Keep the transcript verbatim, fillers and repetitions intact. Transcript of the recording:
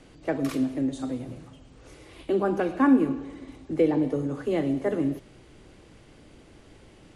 que a continuación desarrollaremos. En cuanto al cambio de la metodología de intervención,